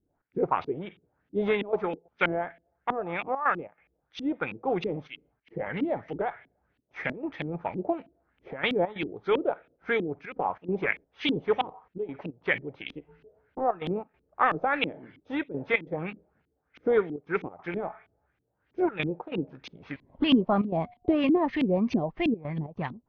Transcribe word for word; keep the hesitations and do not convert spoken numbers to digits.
执法随意，意见要求整员二零二二年基本构建起全面覆盖、全程防控、全员有责的税务执法风险信息化内控监督体系。二零二三年基本建成税务执法质量智能控制体系。另一方面，对纳税人、缴费人来讲，